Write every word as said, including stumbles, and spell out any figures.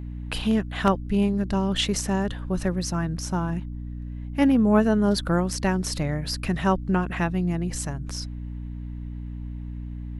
"Can't help being a doll," she said, with a resigned sigh, "any more than those girls downstairs can help not having any sense."